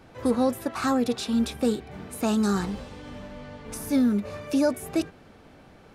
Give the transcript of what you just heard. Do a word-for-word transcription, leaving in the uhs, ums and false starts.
who holds the power to change fate, sang on. Soon, Field's thick